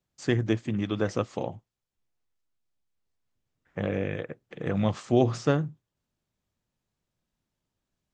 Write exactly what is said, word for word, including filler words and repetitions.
ser definido dessa forma. É, é uma força